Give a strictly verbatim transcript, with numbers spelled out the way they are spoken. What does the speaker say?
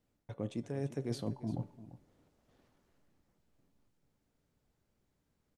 Las conchitas estas que son como,